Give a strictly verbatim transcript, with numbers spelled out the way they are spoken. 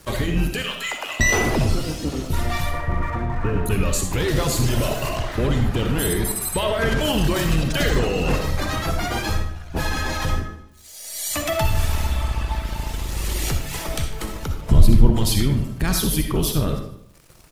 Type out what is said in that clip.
Gente latina. Desde Las Vegas, Nevada, por internet, para el mundo entero. Más información, casos y cosas